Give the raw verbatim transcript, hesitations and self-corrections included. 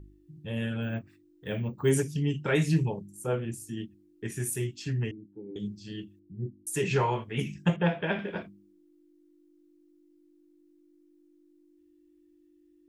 É, é uma coisa que me traz de volta, sabe? Esse, esse sentimento aí de, de ser jovem.